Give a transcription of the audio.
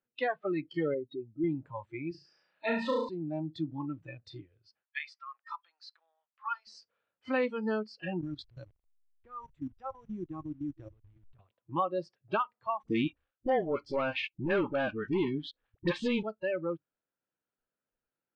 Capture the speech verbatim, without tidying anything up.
carefully curating green coffees and sorting them to one of their tiers based on cupping score, price, flavor notes, and roast level. Go to www.modest.coffee forward slash no bad reviews to see what their roast